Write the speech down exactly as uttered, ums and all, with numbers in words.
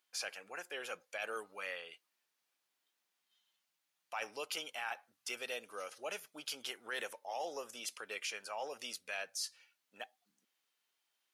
a second, what if there's a better way by looking at dividend growth? What if we can get rid of all of these predictions, all of these bets,